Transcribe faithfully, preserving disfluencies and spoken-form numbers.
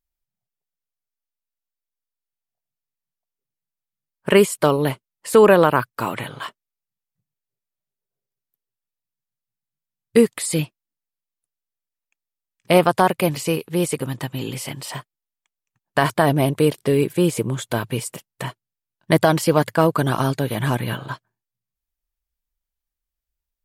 Ristolle suurella rakkaudella. Yksi. Eeva tarkensi viisikymmentä millisensä. Tähtäimeen piirtyi viisi mustaa pistettä. Ne tanssivat kaukana aaltojen harjalla.